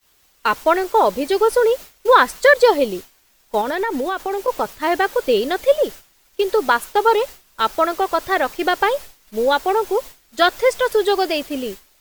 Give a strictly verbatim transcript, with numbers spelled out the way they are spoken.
ଆପଣଙ୍କ ଅଭିଯୋଗ ଶୁଣି ମୁଁ ଆଶ୍ଚର୍ଯ୍ୟ ହେଲି, କ'ଣ ନା ମୁଁ ଆପଣଙ୍କୁ କଥା ହେବାକୁ ଦେଇନଥିଲି, କିନ୍ତୁ ବାସ୍ତବରେ ଆପଣଙ୍କ କଥା ରଖିବା ପାଇଁ ମୁଁ ଆପଣଙ୍କୁ ଯଥେଷ୍ଟ ସୁଯୋଗ ଦେଇଥିଲି।